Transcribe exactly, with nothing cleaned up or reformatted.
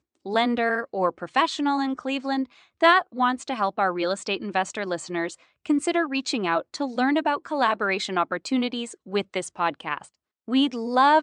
lender, or professional in Cleveland that wants to help our real estate investor listeners, consider reaching out to learn about collaboration opportunities with this podcast. We'd love